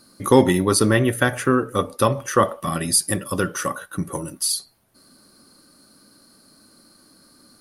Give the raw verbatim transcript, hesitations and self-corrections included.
Jacobi was a manufacturer of dump truck bodies and other truck components.